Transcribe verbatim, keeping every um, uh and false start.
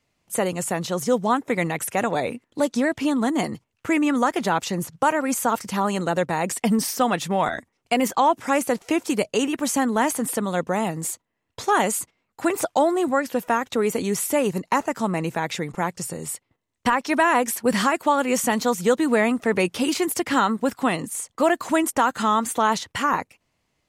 Setting essentials you'll want for your next getaway, like European linen, premium luggage options, buttery soft Italian leather bags, and so much more. And is all priced at fifty to eighty percent less than similar brands. Plus, Quince only works with factories that use safe and ethical manufacturing practices. Pack your bags with high-quality essentials you'll be wearing for vacations to come with Quince. Go to quince.com slash pack